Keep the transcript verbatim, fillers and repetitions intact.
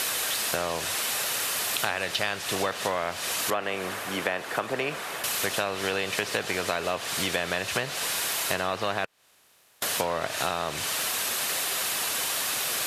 So I had a chance to work for a running event company, which I was really interested because I love event management. And I also had for um,